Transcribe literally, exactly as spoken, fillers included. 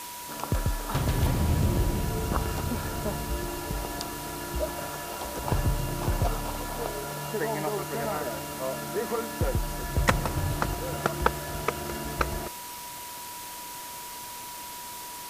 Vi skjuter.